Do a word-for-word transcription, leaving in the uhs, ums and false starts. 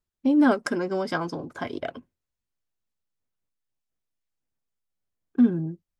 诶，那可能跟我想象中的不太一样。嗯。